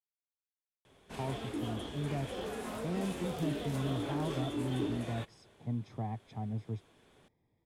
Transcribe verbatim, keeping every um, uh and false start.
Index and we can see how that new index can track China's response.